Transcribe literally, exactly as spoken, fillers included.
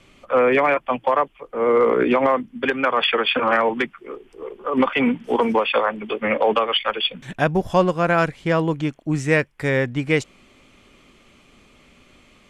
яңа яктан карап, яңа билимнәр ашырышын ул бик мөһим урын булачак инде безнең алдагы эшләр өчен. Ә бу халыкара археологик үзәк дигәч